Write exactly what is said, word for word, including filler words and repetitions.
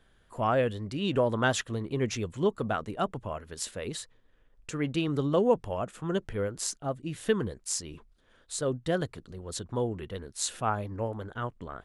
Required indeed all the masculine energy of look about the upper part of his face to redeem the lower part from an appearance of effeminacy, so delicately was it moulded in its fine Norman outline.